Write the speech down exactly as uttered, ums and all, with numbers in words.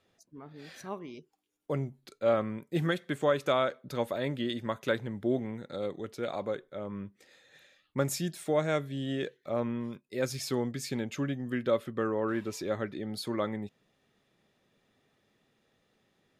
zu machen. Sorry. Und ähm, ich möchte, bevor ich da drauf eingehe, ich mache gleich einen Bogen, äh, Urte, aber ähm, man sieht vorher, wie ähm, er sich so ein bisschen entschuldigen will dafür bei Rory, dass er halt eben so lange nicht